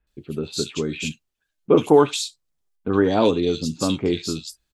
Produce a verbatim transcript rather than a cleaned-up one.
for this situation. But of course, the reality is in some cases,